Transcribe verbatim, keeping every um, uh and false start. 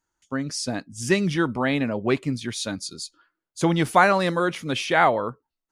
spring scent zings your brain and awakens your senses. So when you finally emerge from the shower,